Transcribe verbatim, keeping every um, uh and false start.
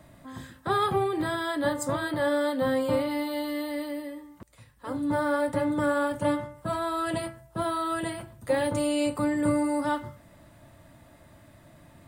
ahuna na tswana na ye amata mata ole ole kadi kulluha